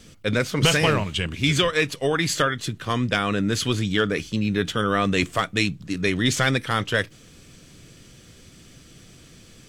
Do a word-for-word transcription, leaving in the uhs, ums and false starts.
And that's what I'm Best saying. Player on the championship. He's it's already started to come down, and this was a year that he needed to turn around. They they they re-signed the contract.